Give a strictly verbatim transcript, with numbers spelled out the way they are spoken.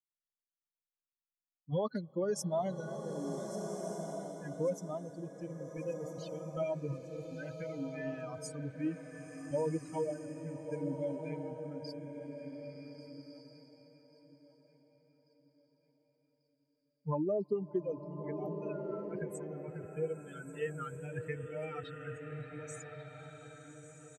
هو كان كويس معانا يعني، كان كويس معانا طول الترم وكده، بس الشباب بقى قعدوا يهزروا في الآخر ويعصبوا فيه، فهو جه اتحول علينا في آخر الترم بقى وإيه وربنا يستر. والله قلت لهم كده، قلت لهم يا جدعان ده آخر سنة وآخر ترم، يعني إيه نعدي على خير بقى عشان عايزين نخلص.